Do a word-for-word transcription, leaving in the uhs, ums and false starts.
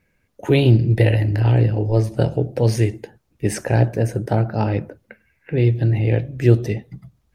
Queen Berengaria was the opposite, described as a dark-eyed, raven-haired beauty.